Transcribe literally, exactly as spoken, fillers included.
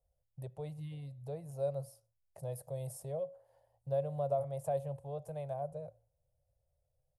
Depois de dois anos que nós conheceu, nós não mandava mensagem um pro outro nem nada.